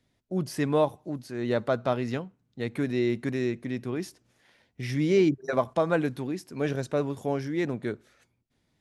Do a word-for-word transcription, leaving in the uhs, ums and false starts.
Août, c'est mort. Août, il y a pas de Parisiens. Il y a que des, que des, que des touristes. Juillet, il va y avoir pas mal de touristes. Moi, je reste pas trop en juillet, donc euh,